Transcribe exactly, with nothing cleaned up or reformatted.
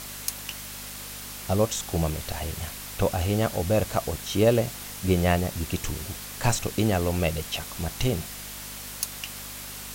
Alot skuma mit ahinya, to ahinya ober ka ochiele gi nyanya gi kitungu, kasto inyalo mede chak matin.